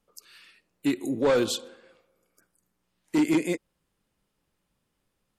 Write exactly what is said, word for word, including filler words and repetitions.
It was... It, it,